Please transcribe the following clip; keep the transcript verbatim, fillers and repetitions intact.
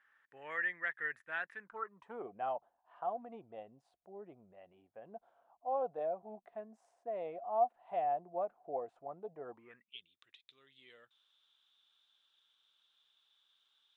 Sporting records, that's important too. Now, how many men, sporting men even, are there who can say offhand what horse won the Derby in any particular year?